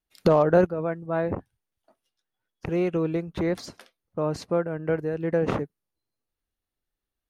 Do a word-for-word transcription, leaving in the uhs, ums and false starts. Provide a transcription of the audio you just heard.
The order, governed by three ruling chiefs, prospered under their leadership.